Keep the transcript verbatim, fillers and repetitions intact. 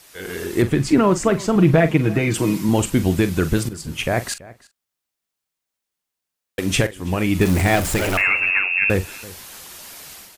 if it's, you know, it's like somebody back in the days when most people did their business in checks. Checks for money you didn't have, thinking, they,